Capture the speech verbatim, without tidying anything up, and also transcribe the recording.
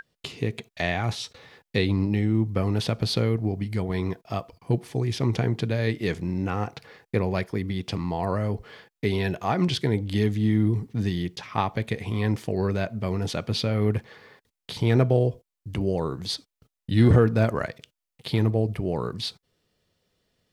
kick ass. A new bonus episode will be going up hopefully sometime today. If not, it'll likely be tomorrow. And I'm just going to give you the topic at hand for that bonus episode. Cannibal dwarves. You heard that right. Cannibal dwarves.